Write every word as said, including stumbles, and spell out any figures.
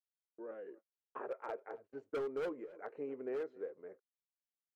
Right. I, I, I just don't know yet. I can't even answer that, man.